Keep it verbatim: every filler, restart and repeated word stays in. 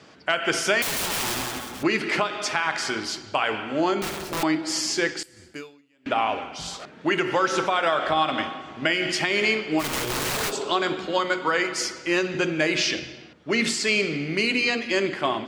At the same time, we've cut taxes by one point six billion dollars. We diversified our economy, maintaining one of the lowest unemployment rates in the nation. We've seen median income